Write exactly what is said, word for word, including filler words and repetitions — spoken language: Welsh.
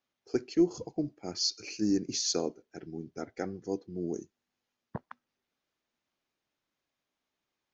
Cliciwch o gwmpas y llun isod er mwyn darganfod mwy.